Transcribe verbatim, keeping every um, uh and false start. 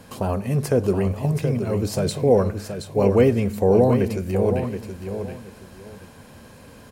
Clown entered the ring honking an oversized horn while waving forlornly to the audience.